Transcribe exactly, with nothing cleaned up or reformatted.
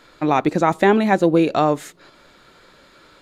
a lot because our family has a way of